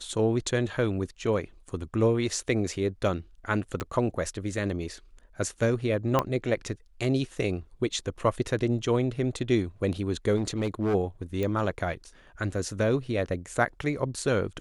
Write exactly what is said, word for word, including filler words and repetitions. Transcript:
Saul returned home with joy for the glorious things he had done and for the conquest of his enemies, as though he had not neglected anything which the prophet had enjoined him to do when he was going to make war with the Amalekites, and as though he had exactly observed